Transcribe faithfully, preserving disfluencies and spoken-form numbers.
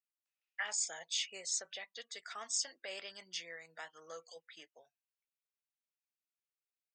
As such, he is subjected to constant baiting and jeering by the local people.